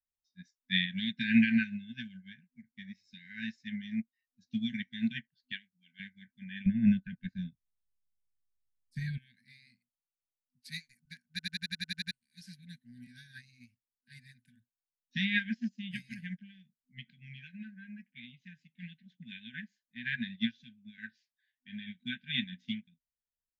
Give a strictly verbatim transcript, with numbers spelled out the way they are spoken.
Este, luego te dan ganas, ¿no? De volver, porque dices, ah, ese men estuvo rifando y pues quiero volver a jugar con él, ¿no? ¿No te ha pasado? Sí, bro, y sí, de, de, de, de, de, de, haces buena comunidad ahí, ahí dentro. Sí, a veces sí. Yo, por Y, ejemplo, mi comunidad más grande que hice así con otros jugadores era en el Gears of War, en el cuatro y en el cinco.